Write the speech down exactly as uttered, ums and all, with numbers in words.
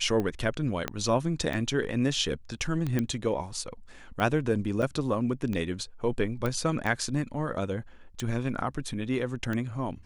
shore with Captain White, resolving to enter in this ship, determined him to go also, rather than be left alone with the natives, hoping, by some accident or other, to have an opportunity of returning home.